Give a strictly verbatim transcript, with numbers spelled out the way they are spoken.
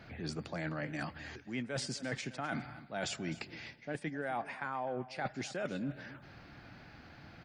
is the plan right now. We invested some extra time last week trying to figure out how chapter seven